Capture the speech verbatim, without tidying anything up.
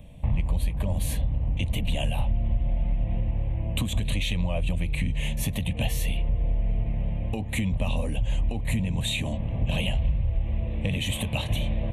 Les conséquences étaient bien là. Tout ce que Trish et moi avions vécu, c'était du passé. Aucune parole, aucune émotion, rien. Elle est juste partie.